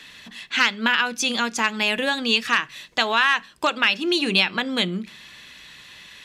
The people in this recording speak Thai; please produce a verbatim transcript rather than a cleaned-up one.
หันมาเอาจริงเอาจังในเรื่องนี้ค่ะแต่ว่ากฎหมายที่มีอยู่เนี่ยมันเหมือน